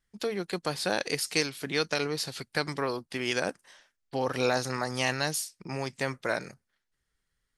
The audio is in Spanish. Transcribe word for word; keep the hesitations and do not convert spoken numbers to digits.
Siento yo que pasa es que el frío tal vez afecta en productividad por las mañanas muy temprano.